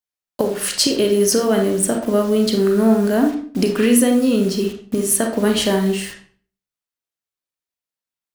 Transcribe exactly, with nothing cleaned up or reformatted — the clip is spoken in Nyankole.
Obufuki erizooba niriza kuba bwingi munonga, digurizi enyingi niziza kuba nshanju.